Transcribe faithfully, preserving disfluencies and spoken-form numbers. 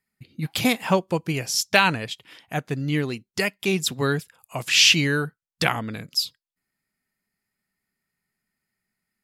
you can't help but be astonished at the nearly decade's worth of sheer dominance.